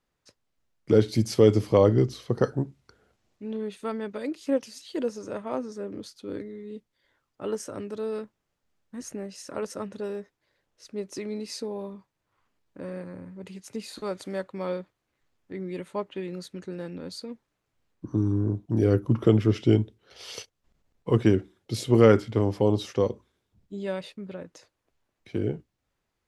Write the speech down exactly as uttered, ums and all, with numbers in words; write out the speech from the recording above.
Gleich die zweite Frage zu verkacken. Nö, ich war mir aber eigentlich relativ sicher, dass es der Hase sein müsste, irgendwie. Alles andere, weiß nicht, alles andere ist mir jetzt irgendwie nicht so, äh, würde ich jetzt nicht so als Merkmal irgendwie ihre Fortbewegungsmittel nennen, weißt du? Hm, ja, gut, kann ich verstehen. Okay, bist du bereit, wieder von vorne zu starten? Ja, ich bin bereit. Okay.